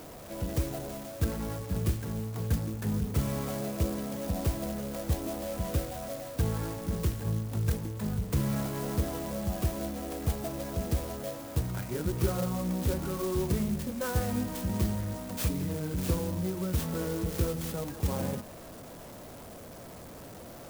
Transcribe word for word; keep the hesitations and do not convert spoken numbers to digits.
Hear the drums echoing tonight. She hears only whispers of some quiet